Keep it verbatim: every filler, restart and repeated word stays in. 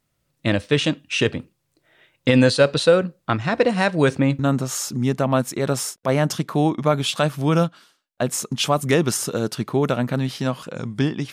and efficient shipping. In this episode, I'm happy to have with me, dass mir damals eher das Bayern-Trikot übergestreift wurde als ein schwarz-gelbes äh, Trikot. Daran kann ich mich noch äh, bildlich